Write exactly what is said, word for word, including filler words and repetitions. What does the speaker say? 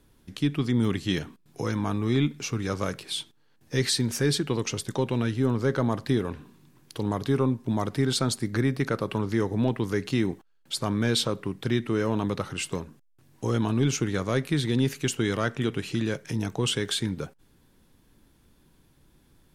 δική του δημιουργία. Ο Εμμανουήλ Σουριαδάκης έχει συνθέσει το δοξαστικό των Αγίων Δέκα Μαρτύρων, των μαρτύρων που μαρτύρησαν στην Κρήτη κατά τον διωγμό του Δεκίου στα μέσα του τρίτου αιώνα μετά Χριστόν. Ο Εμμανουήλ Σουριαδάκης γεννήθηκε στο Ηράκλειο το χίλια εννιακόσια εξήντα.